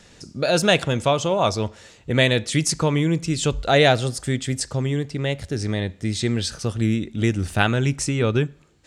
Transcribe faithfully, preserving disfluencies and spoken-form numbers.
Das merkt man im Fall schon. Also, ich meine, die Schweizer Community ist schon... Ah ja, schon das Gefühl, die Schweizer Community merkt das. Ich meine, die war immer so ein bisschen Little Family gewesen, oder?